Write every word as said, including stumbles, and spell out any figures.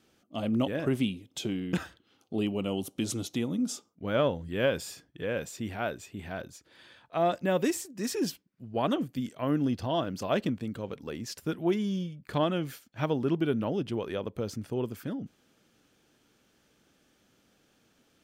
I am not yeah. privy to Leigh Whannell's business dealings. Well, yes, yes, he has, he has. Uh, now, this this is one of the only times I can think of, at least, that we kind of have a little bit of knowledge of what the other person thought of the film.